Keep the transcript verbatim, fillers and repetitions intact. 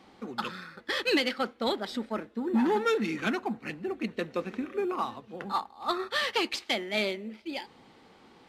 Segundo. Me dejó toda su fortuna. No me diga, no comprende lo que intentó decirle la amo. Oh, excelencia.